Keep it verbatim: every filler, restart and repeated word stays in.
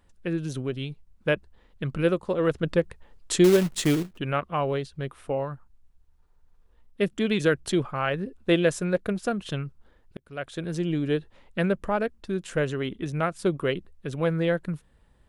that it is witty, that in political arithmetic, two and two do not always make four. If duties are too high, they lessen the consumption, the collection is eluded, and the product to the treasury is not so great as when they are confined.